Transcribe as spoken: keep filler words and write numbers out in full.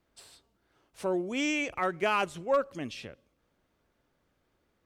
For we are God's workmanship.